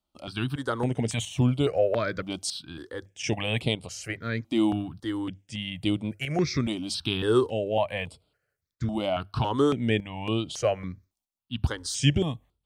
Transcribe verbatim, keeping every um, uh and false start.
Altså, det er jo ikke, fordi der er nogen, der kommer til at sulte over, at, der bliver t- at chokoladekagen forsvinder, ikke? Det er jo, det er jo, de, det er jo den emotionelle skade over, at du er kommet med noget, som i princippet